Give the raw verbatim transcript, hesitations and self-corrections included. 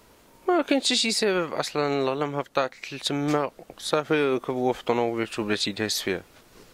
ما كانش شي سبب اصلا. الله لما هبطات تما صافي كبوفطونو وبيتو بلاتي دهز فيها.